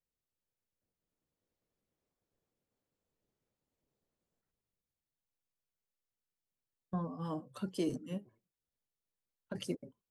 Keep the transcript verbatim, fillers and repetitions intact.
ああ、牡蠣ね。牡蠣。